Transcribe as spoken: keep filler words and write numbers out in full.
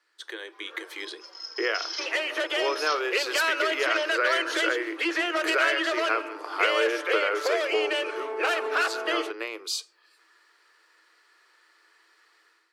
It's going to be confusing. Yeah. Well, no, it's just because, yeah, because I actually, I, I actually have them highlighted, but I was like, well, who knows, know the names?